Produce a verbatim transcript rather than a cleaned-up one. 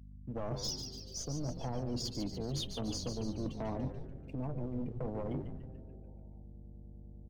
Thus, some Nepali speakers from southern Bhutan cannot read or write.